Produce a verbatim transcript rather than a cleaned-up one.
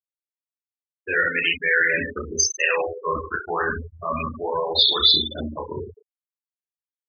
There are many variants of this tale, both recorded from oral sources and published.